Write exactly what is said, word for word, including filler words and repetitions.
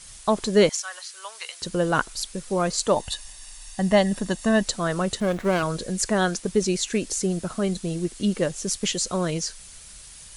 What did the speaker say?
After this I let a longer interval elapse before I stopped, and then for the third time I turned round and scanned the busy street scene behind me with eager, suspicious eyes.